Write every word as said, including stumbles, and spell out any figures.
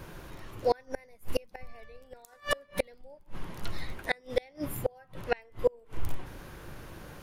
One man escaped by heading north to Tillamook and then Fort Vancouver.